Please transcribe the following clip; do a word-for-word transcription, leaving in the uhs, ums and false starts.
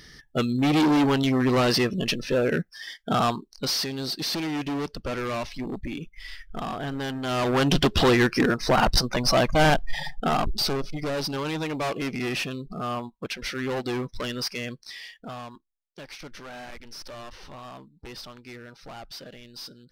immediately when you realize you have an engine failure. Um, as soon as the sooner you do it, the better off you will be. Uh, and then uh, when to deploy your gear and flaps and things like that. Um, so if you guys know anything about aviation, um, which I'm sure you all do playing this game, um, extra drag and stuff um, based on gear and flap settings and